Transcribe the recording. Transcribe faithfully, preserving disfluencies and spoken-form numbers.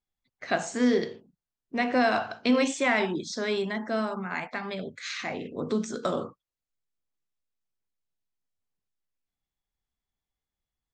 可是那个因为下雨，所以那个马来档没有开，我肚子饿。